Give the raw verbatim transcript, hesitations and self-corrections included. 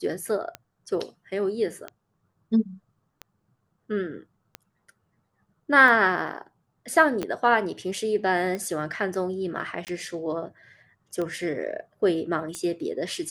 角色就很有意思。嗯嗯，那像你的话，你平时一般喜欢看综艺吗？还是说就是会忙一些别的事情？